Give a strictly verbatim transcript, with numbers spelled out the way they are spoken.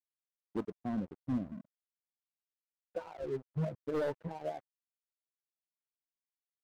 with the palm of his hand. God is a zero kayak.